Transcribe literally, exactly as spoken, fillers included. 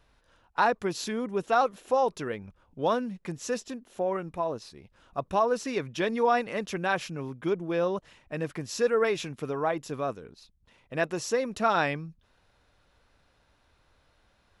I pursued without faltering one consistent foreign policy, a policy of genuine international goodwill and of consideration for the rights of others, and at the same time